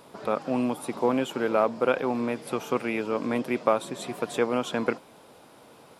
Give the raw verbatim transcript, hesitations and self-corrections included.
un mozzicone sulle labbra e un mezzo sorriso, mentre i passi si facevano sempre più